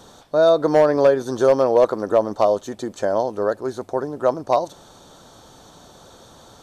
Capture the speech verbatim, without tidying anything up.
Well, good morning, ladies and gentlemen, and welcome to Grumman Pilots YouTube channel, directly supporting the Grumman Pilots.